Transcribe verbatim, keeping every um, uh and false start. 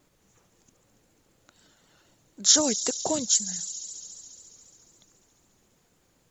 джой ты конченная